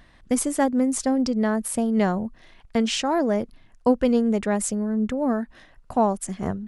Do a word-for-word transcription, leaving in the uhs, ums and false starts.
Missus Edmonstone did not say no, and Charlotte, opening the dressing room door, called to him.